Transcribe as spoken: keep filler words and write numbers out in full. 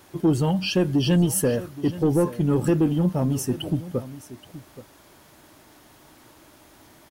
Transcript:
opposants, chef des janissaires, et provoque une rébellion parmi ses troupes.